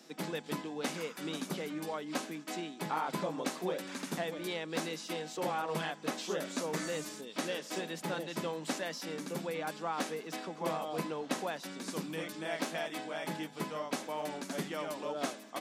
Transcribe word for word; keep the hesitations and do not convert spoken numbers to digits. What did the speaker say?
the clip and do a hit me. K U R U P T, I come equipped. Heavy ammunition, so I don't have to trip. So listen, listen to this Thunderdome session. The way I drop it is corrupt with no question. So knick-knack, paddywhack, give a dog a bone. Hey yo, blow.